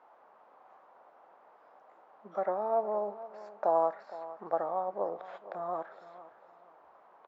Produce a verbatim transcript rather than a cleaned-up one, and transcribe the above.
бравл старс бравл старс